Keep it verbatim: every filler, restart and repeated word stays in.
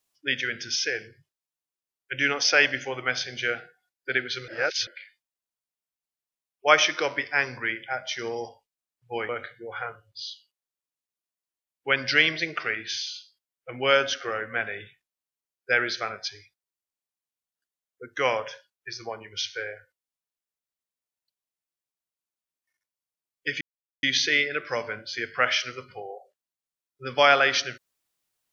lead you into sin. And do not say before the messenger that it was a mistake. Why should God be angry at your voice, work of your hands? When dreams increase and words grow many, there is vanity. But God is the one you must fear. If you see in a province the oppression of the poor, and the violation of